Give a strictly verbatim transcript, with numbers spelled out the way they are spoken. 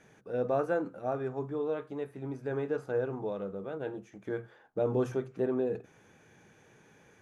Ee, Bazen abi hobi olarak yine film izlemeyi de sayarım bu arada ben. Hani çünkü ben boş vakitlerimi